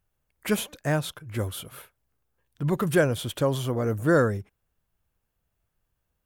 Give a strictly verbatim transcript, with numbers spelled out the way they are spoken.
Just ask Joseph. The book of Genesis tells us about a very